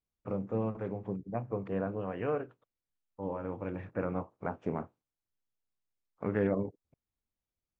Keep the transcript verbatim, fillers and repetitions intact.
Pronto te confundirás con que era Nueva York o algo por el estilo, pero no, lástima. Ok, vamos.